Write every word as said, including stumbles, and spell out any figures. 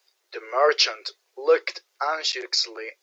The merchant looked anxiously